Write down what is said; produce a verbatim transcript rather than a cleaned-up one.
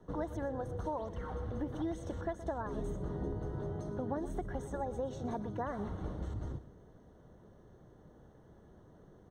Glycerin was cold. It refused to crystallize. But once the crystallization had begun,